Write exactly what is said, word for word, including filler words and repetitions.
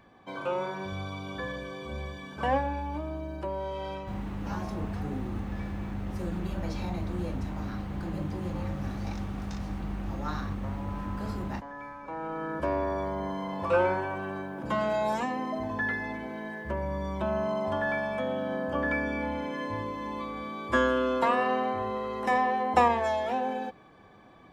ล่าสุดคือซื้อทุเรียนไปแช่ในตู้เย็นใช่ป่ะคะก็เป็นตู้เย็นที่ทำงานแหละเพราะว่าก็คือแบบ